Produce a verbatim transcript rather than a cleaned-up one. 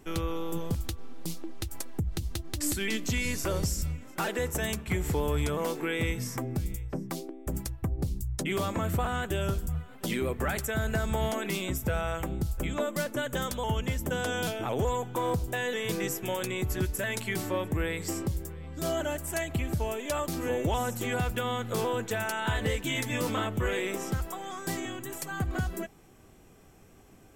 Sweet Jesus, I dey thank you for your grace. You are my Father, you are brighter than morning star. You are brighter than morning star. I woke up early this morning to thank you for grace. Lord, I thank you for your grace. For what you have done, oh Jah, I dey give you my praise.